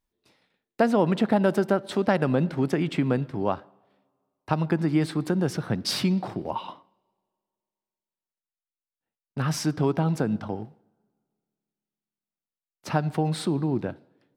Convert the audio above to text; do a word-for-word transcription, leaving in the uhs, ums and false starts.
但是我们却看到这初代的门徒，这一群门徒啊，他们跟着耶稣真的是很辛苦啊，拿石头当枕头，餐风宿露的